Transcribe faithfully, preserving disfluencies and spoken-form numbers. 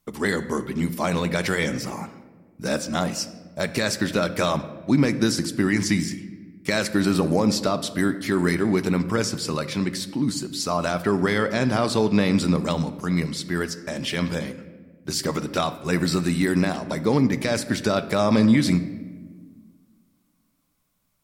A rare bourbon you finally got your hands on. That's nice. At Caskers dot com, we make this experience easy. Caskers is a one-stop spirit curator with an impressive selection of exclusive, sought-after, rare, and household names in the realm of premium spirits and champagne. Discover the top flavors of the year now by going to Caskers dot com and using